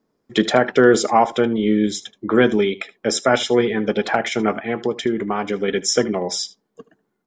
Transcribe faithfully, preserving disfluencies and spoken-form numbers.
Detectors often used grid leak, especially in the detection of amplitude-modulated signals.